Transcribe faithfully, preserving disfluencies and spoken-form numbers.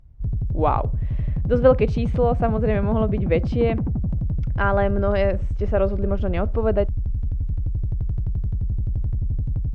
Wow. Dosť veľké číslo, samozrejme mohlo byť väčšie, ale mnohé ste sa rozhodli možno neodpovedať.